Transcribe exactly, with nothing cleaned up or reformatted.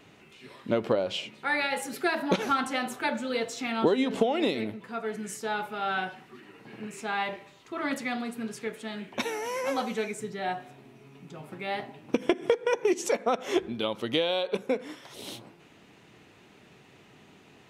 No press. Alright guys, subscribe for more content. Subscribe to Juliette's channel. Where are you pointing? Covers and stuff uh, on the side. Twitter, Instagram, links in the description. I love you juggies to death. Don't forget. Don't forget.